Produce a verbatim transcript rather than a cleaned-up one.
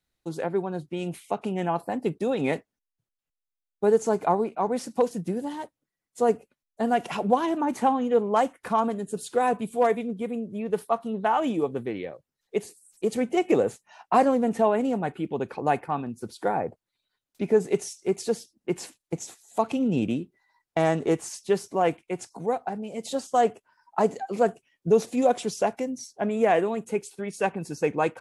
everyone is being fucking inauthentic doing it. But it's like, are we are we supposed to do that? It's like, and like, why am I telling you to like, comment, and subscribe before I've even given you the fucking value of the video? It's it's ridiculous. I don't even tell any of my people to like, comment, and subscribe because it's it's just it's it's fucking needy, and it's just like it's gro- I mean, it's just like I like those few extra seconds. I mean, yeah, it only takes three seconds to say like,